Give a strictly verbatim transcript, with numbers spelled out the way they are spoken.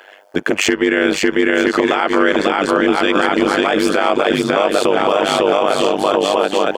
The contributors, contributors, the collaborators, collaborators, music, music, lifestyle, that you love so much, so much, so much, so much.